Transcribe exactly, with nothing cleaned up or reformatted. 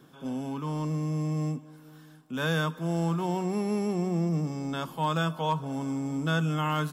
ليقولن خلقهن العزيز